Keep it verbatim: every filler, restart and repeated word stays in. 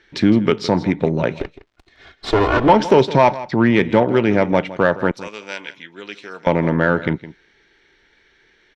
too, but some people like it. So amongst those top three, I don't really have much preference other than if you really care about an American